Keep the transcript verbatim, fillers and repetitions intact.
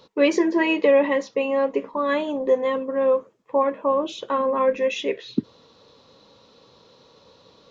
Recently, there has been a decline in the number of portholes on larger ships.